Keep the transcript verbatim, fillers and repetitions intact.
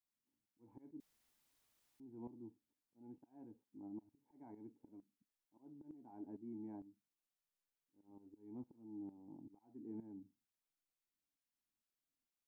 والحاجات اللي برضه انا مش عارف، ما ما فيش حاجه عجبتني انا. اوقات بميل على القديم يعني. آه، زي مثلا آه، لعادل امام.